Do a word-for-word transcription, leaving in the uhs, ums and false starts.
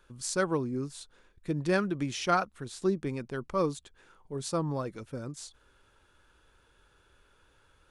Several youths condemned to be shot for sleeping at their post or some like offense.